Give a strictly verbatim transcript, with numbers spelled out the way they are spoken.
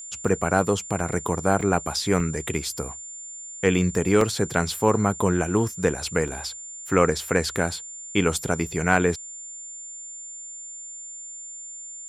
preparados para recordar la pasión de Cristo. El interior se transforma con la luz de las velas, flores frescas y los tradicionales